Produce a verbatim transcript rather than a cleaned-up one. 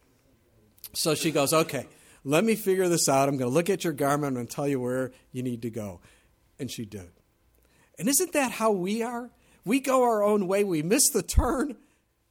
So she goes, okay, let me figure this out. I'm going to look at your garment. I'm going to tell you where you need to go. And she did. And isn't that how we are? We go our own way. We miss the turn.